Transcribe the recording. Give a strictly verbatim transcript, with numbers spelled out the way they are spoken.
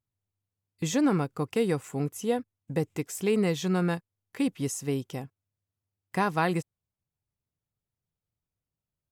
Žinoma, kokia jo funkcija, bet tiksliai nežinome, kaip jis veikia. Ką valgys